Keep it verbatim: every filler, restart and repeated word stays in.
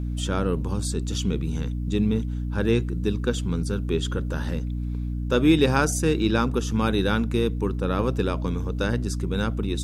شار اور بہت سے چشمے بھی ہیں جن میں ہر ایک دلکش منظر پیش کرتا ہے۔ طبی لحاظ سے ایلام کا شمار ایران کے پرتراوت علاقوں میں ہوتا ہے، جس کی بنا پر یہ